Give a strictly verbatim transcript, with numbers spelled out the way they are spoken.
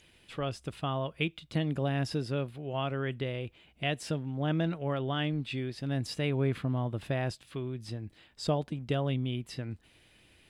For us to follow eight to ten glasses of water a day, add some lemon or lime juice, and then stay away from all the fast foods and salty deli meats and